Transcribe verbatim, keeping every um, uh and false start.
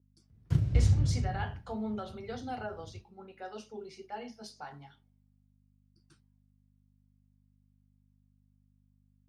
És considerat com un dels millors narradors i comunicadors publicitaris d'Espanya.